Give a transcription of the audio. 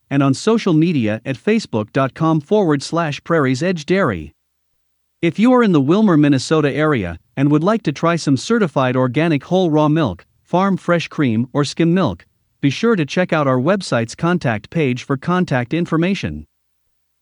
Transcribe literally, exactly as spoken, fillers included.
and on social media at facebook.com forward slash Prairies Edge Dairy. If you are in the Willmar, Minnesota area and would like to try some certified organic whole raw milk, farm fresh cream, or skim milk, be sure to check out our website's contact page for contact information.